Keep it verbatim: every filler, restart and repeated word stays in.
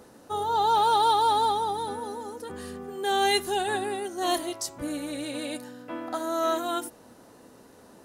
Neither let it be